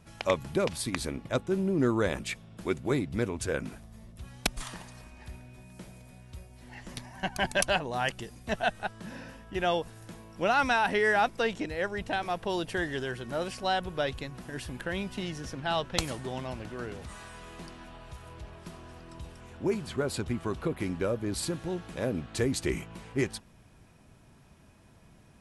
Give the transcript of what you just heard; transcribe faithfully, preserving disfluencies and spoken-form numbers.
of dove season at the Nooner Ranch with Wade Middleton. I like it. You know, when I'm out here, I'm thinking every time I pull the trigger, there's another slab of bacon, there's some cream cheese and some jalapeno going on the grill. Wade's recipe for cooking dove is simple and tasty. It's